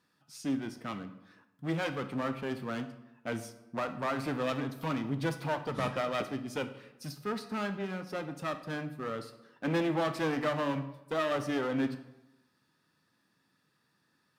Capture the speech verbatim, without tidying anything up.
see this coming. We had what Ja'Marr Chase ranked as wide receiver eleven. It's funny. We just talked about that last week. He said it's his first time being outside the top ten for us. And then he walks in and he go home to L S U and they